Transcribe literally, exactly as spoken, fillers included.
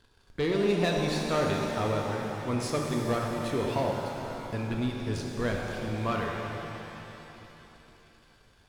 Barely had he started, however, when something brought him to a halt, and beneath his breath he muttered,